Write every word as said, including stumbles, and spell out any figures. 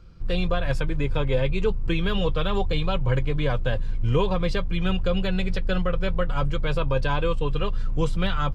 कई बार ऐसा भी देखा गया है कि जो प्रीमियम होता है ना वो कई बार बढ़ के भी आता है। लोग हमेशा प्रीमियम कम करने के चक्कर में पड़ते हैं, बट आप जो पैसा बचा रहे हो सोच रहे हो उसमें आप